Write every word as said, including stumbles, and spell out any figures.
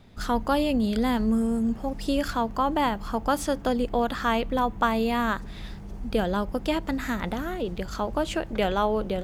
เขาก็อย่างนี้แหละมึงพวกพี่เขาก็แบบเขาก็สเตอริโอไทป์เราไปอ่ะเดี๋ยวเราก็แก้ปัญหาได้เดี๋ยวเขาก็ช่วยเดี๋ยวเราเดี๋ยว